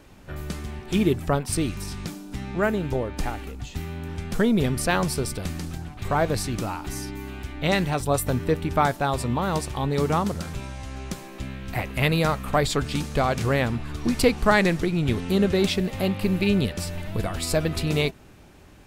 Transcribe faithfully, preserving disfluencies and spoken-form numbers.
heated front seats, running board package, premium sound system, privacy glass, and has less than fifty-five thousand miles on the odometer. At Antioch Chrysler Jeep Dodge Ram, we take pride in bringing you innovation and convenience with our seventeen acre